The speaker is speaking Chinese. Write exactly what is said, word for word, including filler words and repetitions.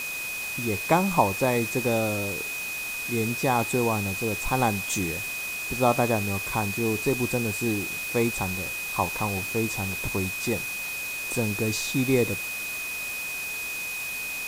也刚好在这个连假最晚的这个贪婪诀，不知道大家有没有看？就这部真的是非常的好看，我非常的推荐整个系列的